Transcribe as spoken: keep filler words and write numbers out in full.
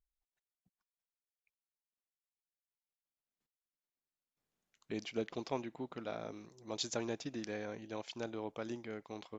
Et tu dois être content du coup que la Manchester United il est, il est en finale d'Europa League euh, contre